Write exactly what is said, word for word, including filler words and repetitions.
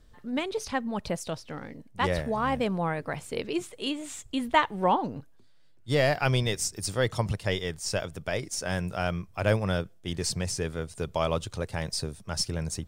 Men just have more testosterone. That's yeah, why yeah. they're more aggressive. Is is is that wrong? Yeah, I mean, it's it's a very complicated set of debates, and um, I don't want to be dismissive of the biological accounts of masculinity